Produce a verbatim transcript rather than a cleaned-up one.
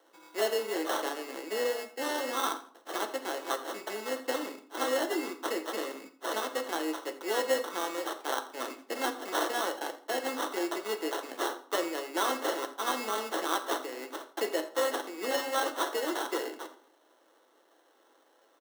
The other day, not the time, you do this to me. The other day, not the time, the other common platform, the not to sell at every stage of ridiculous. Then the launch of an online shop stage to the first real life stage.